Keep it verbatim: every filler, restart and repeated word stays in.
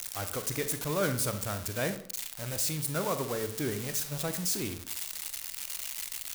I've got to get to Cologne sometime today, and there seems no other way of doing it that I can see.